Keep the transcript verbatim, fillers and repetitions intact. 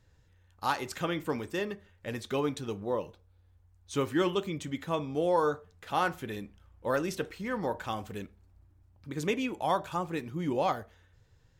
Uh, it's coming from within, and it's going to the world. So if you're looking to become more confident, or at least appear more confident, because maybe you are confident in who you are,